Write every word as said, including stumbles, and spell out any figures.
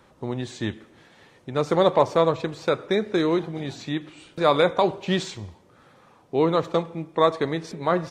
no município. E na semana passada nós tínhamos setenta e oito municípios de alerta altíssimo. Hoje nós estamos com praticamente mais de